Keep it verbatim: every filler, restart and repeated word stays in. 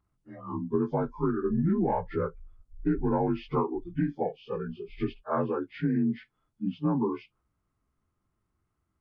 Um, but if I created a new object, it would always start with the default settings. It's just as I change these numbers,